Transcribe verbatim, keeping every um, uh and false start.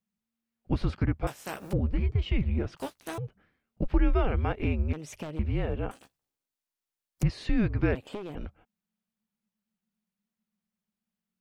Och så ska du passa både i det kyliga Skottland och på det varma engelska Riviera. Det sög verkligen.